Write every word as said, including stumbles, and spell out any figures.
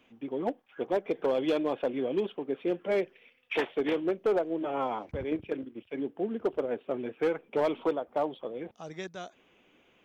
digo yo, ¿verdad? Que todavía no ha salido a luz, porque siempre posteriormente dan una referencia al Ministerio Público para establecer cuál fue la causa de eso. Argueta,